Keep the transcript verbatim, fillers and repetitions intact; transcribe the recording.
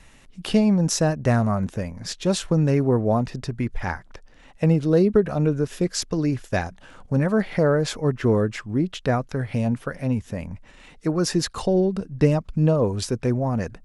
He came and sat down on things just when they were wanted to be packed, and he labored under the fixed belief that, whenever Harris or George reached out their hand for anything, it was his cold, damp nose that they wanted.